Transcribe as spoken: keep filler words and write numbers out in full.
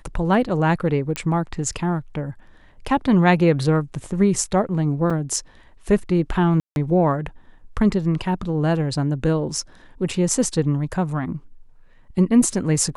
the polite alacrity which marked his character, Captain Wragge observed the three startling words, fifty pounds reward, printed in capital letters on the bills, which he assisted in recovering. And instantly